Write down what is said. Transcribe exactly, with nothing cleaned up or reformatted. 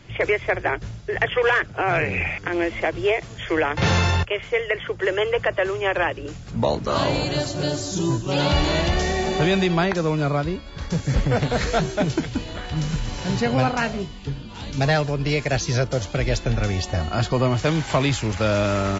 Xavier Sardà. Solà. Ai. En el Xavier Solà, que és el del suplement de Catalunya Ràdio. Volta. T'havien dit mai Catalunya Ràdio? Engego la ràdio. Manel, bon dia, gràcies a tots per aquesta entrevista. Escolta'm, estem feliços de,